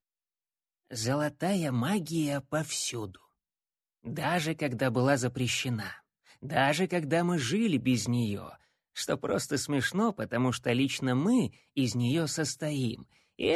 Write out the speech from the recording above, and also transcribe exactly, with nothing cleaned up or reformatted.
Золотая магия повсюду. Даже когда была запрещена. Даже когда мы жили без нее. Что просто смешно, потому что лично мы из нее состоим. И